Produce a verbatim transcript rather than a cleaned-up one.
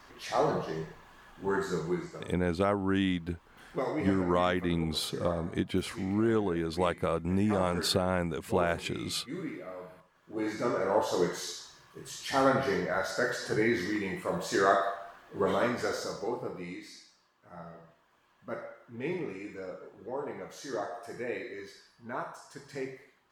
challenging words of wisdom. And as I read well, we your writings, um, it just really is like a neon sign that flashes. The beauty of wisdom and also its its challenging aspects. Today's reading from Sirach reminds us of both of these. Uh, but mainly the warning of Sirach today is not to take